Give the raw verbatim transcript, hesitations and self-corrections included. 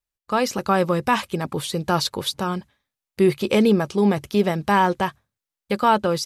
Kaisla kaivoi pähkinäpussin taskustaan, pyyhki enimmät lumet kiven päältä ja kaatoi